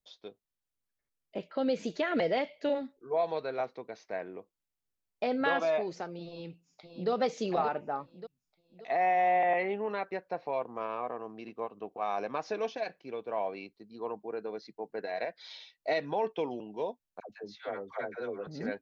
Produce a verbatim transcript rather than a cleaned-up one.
St. E come si chiama, hai detto? L'uomo dell'Alto Castello. E ma Dove scusami, dove si guarda? è in una piattaforma, ora non mi ricordo quale, ma se lo cerchi lo trovi, ti dicono pure dove si può vedere. È molto lungo, attenzione, ancora che devo Mm? considerare